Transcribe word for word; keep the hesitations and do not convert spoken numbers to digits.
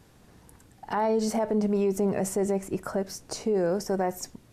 I just happen to be using a Sizzix Eclipse two, so that's